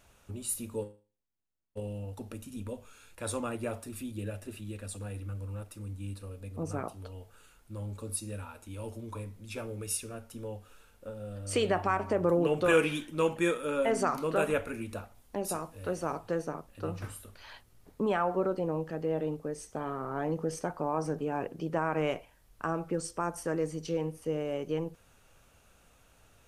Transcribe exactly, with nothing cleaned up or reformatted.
agonistico competitivo, casomai gli altri figli e le altre figlie casomai rimangono un attimo indietro e vengono un Esatto. attimo non considerati o comunque diciamo messi un attimo Sì, da parte è ehm, non, brutto. priori- non, prio- eh, non dati a Esatto, priorità. Sì, esatto, eh, esatto, ed è esatto. giusto. Mi auguro di non cadere in questa, in questa cosa, di, a- di dare ampio spazio alle esigenze di